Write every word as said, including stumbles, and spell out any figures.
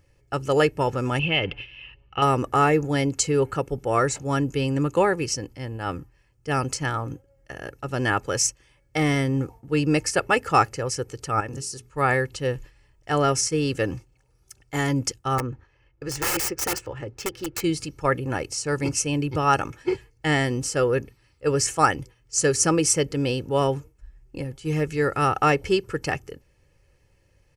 of the light bulb in my head. Um, I went to a couple bars, one being the McGarvey's in, in um, downtown uh, of Annapolis, and we mixed up my cocktails at the time. This is prior to L L C even, and um, it was very successful. Had Tiki Tuesday party night, serving Sandy Bottom, and so it it was fun. So somebody said to me, "Well, you know, do you have your uh, I P protected?"